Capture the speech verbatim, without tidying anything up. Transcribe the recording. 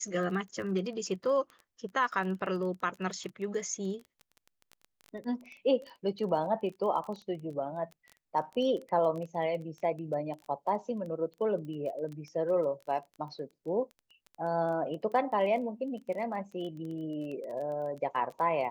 segala macam. Jadi di situ kita akan perlu partnership juga sih. Mm-mm. Ih, lucu banget itu, aku setuju banget. Tapi kalau misalnya bisa di banyak kota sih menurutku lebih lebih seru loh, Feb. Maksudku, eh, itu kan kalian mungkin mikirnya masih di eh, Jakarta ya.